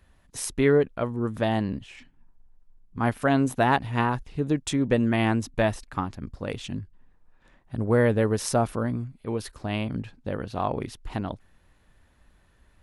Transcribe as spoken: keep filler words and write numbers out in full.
The spirit of revenge. My friends, that hath hitherto been man's best contemplation. And where there was suffering, it was claimed there was always penalty.